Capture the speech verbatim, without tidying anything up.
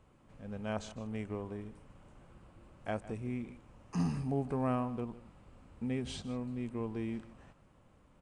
in the National Negro League. After he moved around the National Negro League,